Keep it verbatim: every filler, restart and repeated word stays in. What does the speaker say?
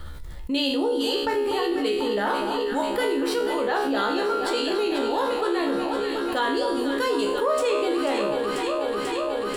నేను ఏ పరికరాలు లేకుండా ఒక్క నిమిషం కూడా వ్యాయామం చేయలేనేమో అనుకున్నాను, కానీ ఇంకా ఎక్కువ చేయగలిగాను.